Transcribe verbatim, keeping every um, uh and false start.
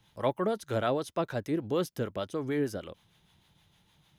रोकडोच घरा वचपाखातीर बस धरपाचो वेळ जालो.